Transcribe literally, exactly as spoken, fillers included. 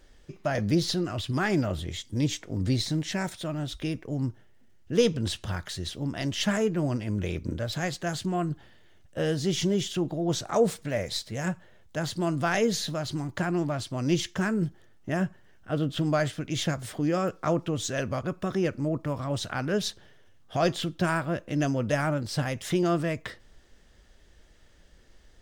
Bei Wissen aus meiner Sicht nicht um Wissenschaft, sondern es geht um Lebenspraxis, um Entscheidungen im Leben. Das heißt, dass man äh, sich nicht so groß aufbläst, ja, dass man weiß, was man kann und was man nicht kann, ja. Also zum Beispiel, ich habe früher Autos selber repariert, Motor raus, alles. Heutzutage in der modernen Zeit Finger weg.